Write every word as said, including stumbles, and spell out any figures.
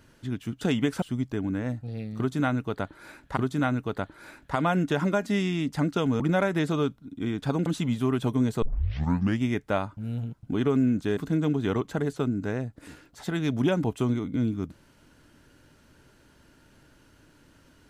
지금 주차 이백삼 주기 때문에 네. 그러진 않을 거다. 다 그러진 않을 거다. 다만 이제 한 가지 장점은 우리나라에 대해서도 자동 삼십이 조를 적용해서 매기겠다. 음. 뭐 이런 이제 행정부에서 여러 차례 했었는데 사실 이게 무리한 법 적용이거든요.